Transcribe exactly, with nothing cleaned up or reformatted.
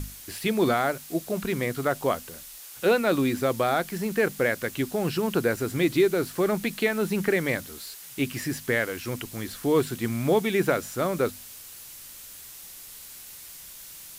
simular o cumprimento da cota. Ana Luísa Baques interpreta que o conjunto dessas medidas foram pequenos incrementos e que se espera, junto com o esforço de mobilização das